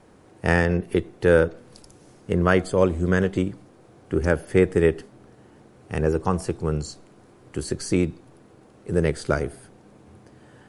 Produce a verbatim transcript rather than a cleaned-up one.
and it uh, invites all humanity to have faith in it, and as a consequence to succeed in the next life.